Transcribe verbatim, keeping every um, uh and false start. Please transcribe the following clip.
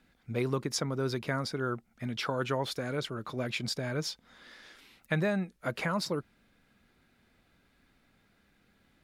may look at some of those accounts that are in a charge-off status or a collection status. And then a counselor